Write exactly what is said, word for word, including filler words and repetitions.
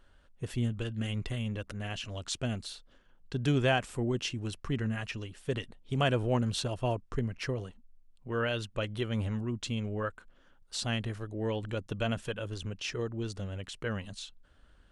if he had been maintained at the national expense, to do that for which he was preternaturally fitted. He might have worn himself out prematurely, whereas by giving him routine work, the scientific world got the benefit of his matured wisdom and experience.